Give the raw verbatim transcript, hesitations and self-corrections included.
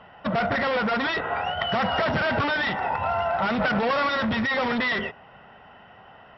పత్రికల్లో చదివి కక్కచ్చినట్టున్నది. అంత ఘోరమైన బిజీగా ఉండి